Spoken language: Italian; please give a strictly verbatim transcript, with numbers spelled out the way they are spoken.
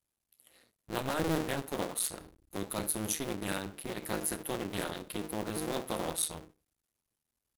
La maglia è bianco-rossa, con calzoncini bianchi e calzettoni bianchi con risvolto rosso.